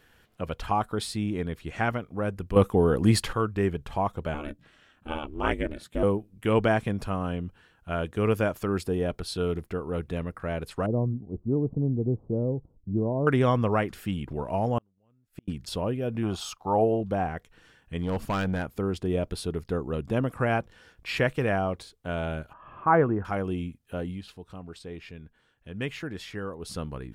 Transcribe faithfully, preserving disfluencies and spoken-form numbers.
of autocracy. And if you haven't read the book or at least heard David talk about it, uh, my goodness, go go back in time. Uh, go to that Thursday episode of Dirt Road Democrat. It's right on. If you're listening to this show, you're already on the right feed. We're all on one feed. So all you got to do is scroll back, and you'll find that Thursday episode of Dirt Road Democrat. Check it out. Uh, highly, highly uh, useful conversation. And make sure to share it with somebody.